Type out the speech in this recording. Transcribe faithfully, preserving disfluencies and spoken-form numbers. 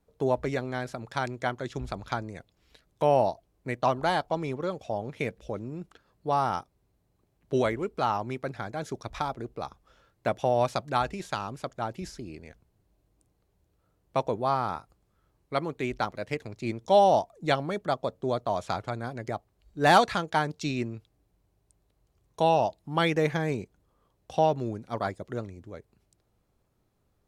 ตัวไปยังงานสำคัญการประชุมสำคัญเนี่ยก็ในตอนแรกก็มีเรื่องของเหตุผลว่าป่วยหรือเปล่ามีปัญหาด้านสุขภาพหรือเปล่าแต่พอสัปดาห์ที่สามสัปดาห์ที่สี่เนี่ยปรากฏว่ารัฐมนตรีต่างประเทศของจีนก็ยังไม่ปรากฏตัวต่อสาธารณะนะครับแล้วทางการจีนก็ไม่ได้ให้ข้อมูลอะไรกับเรื่องนี้ด้วย